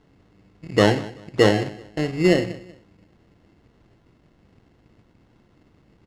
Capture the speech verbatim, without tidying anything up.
Don't go away.